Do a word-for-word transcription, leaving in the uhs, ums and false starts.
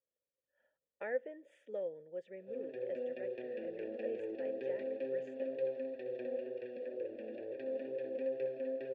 Arvin Sloan was removed as director and replaced by Jack Bristow.